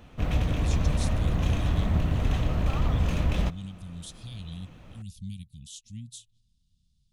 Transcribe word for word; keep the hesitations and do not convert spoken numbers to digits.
It's just one of those highly arithmetical streets